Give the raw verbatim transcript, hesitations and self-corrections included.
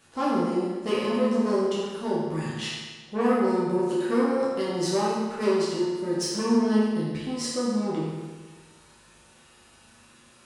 Finally, they entered the village of Cold Branch, where now both the colonel and his wife praised it for its homelike and peaceful beauty.